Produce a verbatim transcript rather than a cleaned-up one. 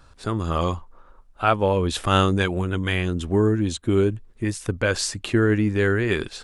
Somehow, I've always found that when a man's word is good, it's the best security there is.